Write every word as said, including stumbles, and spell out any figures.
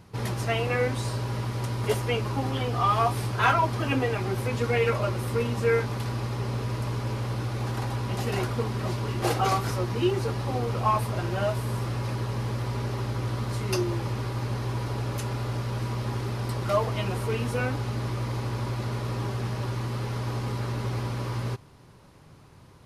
containers. It's been cooling off. I don't put them in the refrigerator or the freezer until they cool completely off. So these are cooled off enough to go in the freezer.